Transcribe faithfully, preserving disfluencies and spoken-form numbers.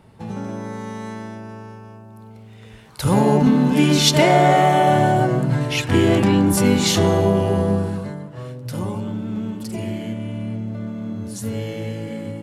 Droben wie Stern spiegeln sich schon.